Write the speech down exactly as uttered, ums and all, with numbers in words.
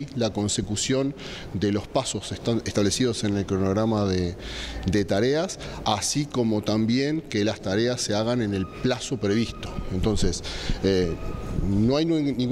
La consecución de los pasos están establecidos en el cronograma de, de tareas, así como también que las tareas se hagan en el plazo previsto. Entonces, eh, no hay ningún